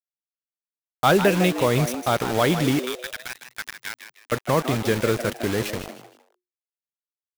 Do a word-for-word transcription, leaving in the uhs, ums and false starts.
Alderney coins are widely but not in general circulation.